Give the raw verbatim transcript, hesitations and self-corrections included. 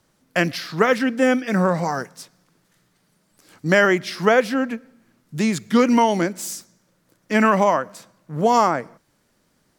and treasured them in her heart. Mary treasured these good moments in her heart. Why?